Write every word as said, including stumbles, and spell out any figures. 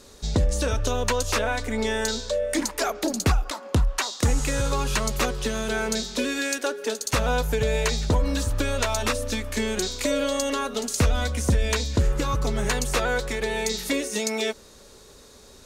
Stöta bort käkringen, klicka bomba. Tänker varsamt vart jag är, men du vet att jag dör för dig. Om du spelar lustig kul, kulorna de söker sig. Jag kommer hem, söker dig, finns inget.